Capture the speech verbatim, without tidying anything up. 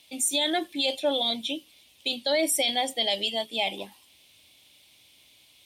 Tiziano Pietro Longhi pintó escenas de la vida diaria.